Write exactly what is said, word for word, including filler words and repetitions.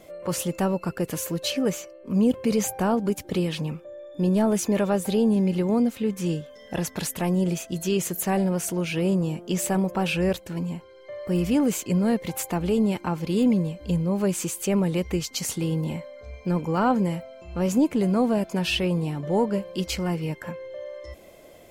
После того, как это случилось, мир перестал быть прежним. Менялось мировоззрение миллионов людей, распространились идеи социального служения и самопожертвования, появилось иное представление о времени и новая система летоисчисления. Но главное, возникли новые отношения Бога и человека.